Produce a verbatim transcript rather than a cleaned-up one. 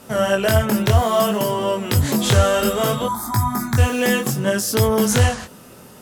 علمدارم شرق بخون دلت نسوزه